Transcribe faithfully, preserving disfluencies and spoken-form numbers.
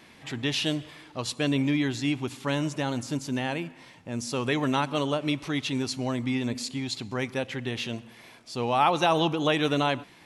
Tradition of spending New Year's Eve with friends down in Cincinnati, and so they were not going to let me preaching this morning be an excuse to break that tradition. So I was out a little bit later than I